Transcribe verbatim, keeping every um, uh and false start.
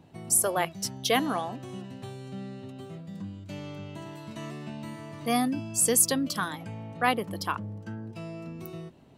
Select General, then System Time right at the top.